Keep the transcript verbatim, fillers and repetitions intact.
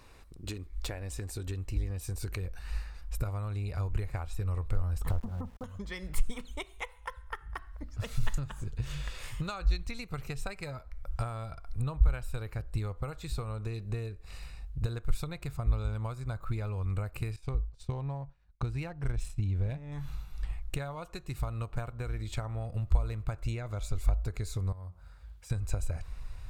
Gen- cioè nel senso gentili, nel senso che stavano lì a ubriacarsi e non rompevano le scatole. Gentili. Sì. No, gentili perché sai che uh, non per essere cattivo, però ci sono de- de- delle persone che fanno l'elemosina qui a Londra che so- sono così aggressive eh. che a volte ti fanno perdere, diciamo, un po' l'empatia verso il fatto che sono senza sé.